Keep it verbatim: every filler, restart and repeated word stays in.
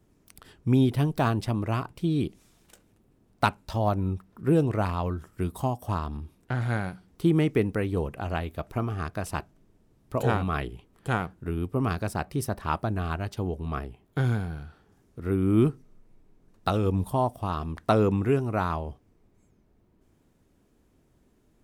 มีทั้งการชำระที่ตัดทอนเรื่องราวหรือข้อความที่ไม่เป็นประโยชน์อะไรกับพระมหากษัตริย์พระองค์ใหม่หรือพระมหากษัตริย์ที่สถาปนาราชวงศ์ใหม่หรือเติมข้อความเติมเรื่องราว